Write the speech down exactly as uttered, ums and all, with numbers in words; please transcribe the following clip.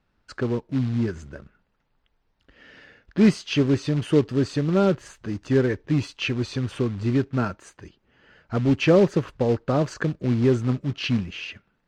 уезда. тысяча восемьсот восемнадцатый — тысяча восемьсот девятнадцатый обучался в Полтавском уездном училище.